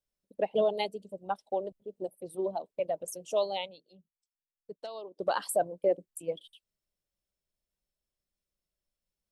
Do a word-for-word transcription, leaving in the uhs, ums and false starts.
فكرة حلوة انها تيجي في دماغكم وان انتوا تنفذوها وكده، بس ان شاء الله يعني ايه تتطور وتبقى احسن من كده بكتير.